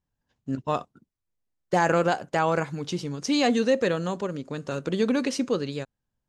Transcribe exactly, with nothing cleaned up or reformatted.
No, te ahorra- te ahorras muchísimo. Sí, ayudé, pero no por mi cuenta. Pero yo creo que sí podría.